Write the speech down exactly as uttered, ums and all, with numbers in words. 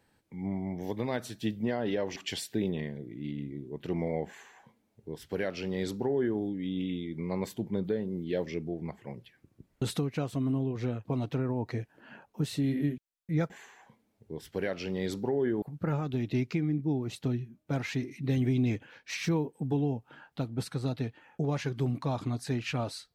В одинадцятій дня я вже в частині і отримував спорядження і зброю, і на наступний день я вже був на фронті. З того часу минуло вже понад три роки. Ось і як спорядження і зброю. Пригадуєте, яким він був ось той перший день війни? Що було, так би сказати, у ваших думках на цей час?